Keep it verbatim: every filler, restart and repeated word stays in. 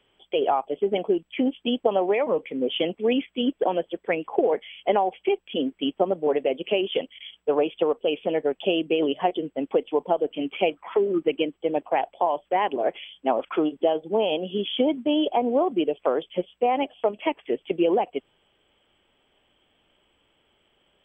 State offices include two seats on the Railroad Commission, three seats on the Supreme Court, and all fifteen seats on the Board of Education. The race to replace Senator Kay Bailey Hutchinson puts Republican Ted Cruz against Democrat Paul Sadler. Now, if Cruz does win, he should be and will be the first Hispanic from Texas to be elected